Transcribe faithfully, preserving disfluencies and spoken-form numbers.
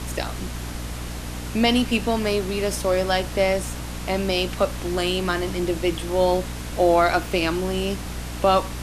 dumb. Many people may read a story like this and may put blame on an individual or a family, but